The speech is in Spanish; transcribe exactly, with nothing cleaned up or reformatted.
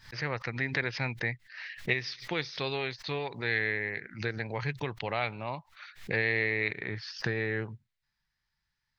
parece bastante interesante es pues todo esto de, del lenguaje corporal, ¿no? Eh, este,